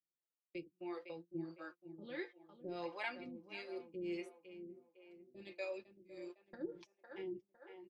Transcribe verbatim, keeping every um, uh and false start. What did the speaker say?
bit more of a warmer color. So what I'm gonna do is I'm gonna go to curves and